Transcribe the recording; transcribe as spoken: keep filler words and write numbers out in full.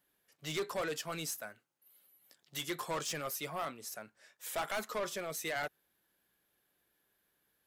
دیگه کالج ها نیستن، دیگه کارشناسی ها هم نیستن، فقط کارشناسی